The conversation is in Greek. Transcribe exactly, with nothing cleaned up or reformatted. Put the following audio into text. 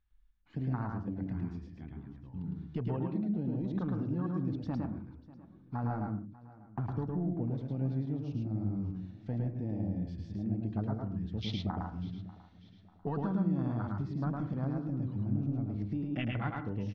Χρειάζεται να κάνεις εσύ κάτι αυτό. Και μπορεί και να το εννοείς και δεν λέω ότι λες ψέματα. Αλλά αυτό που πολλές φορές ίσως να φαίνεται σε σένα και καλά το λες ως συμπάθεια, όταν αυτή η συμπάθεια χρειάζεται ενδεχομένως να δειχθεί εμπράκτος